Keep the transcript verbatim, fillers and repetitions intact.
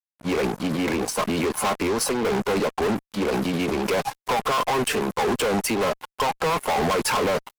二零二二年十二月發表聲明，對日本二零二二年嘅國家安全保障戰略、國家防衛策略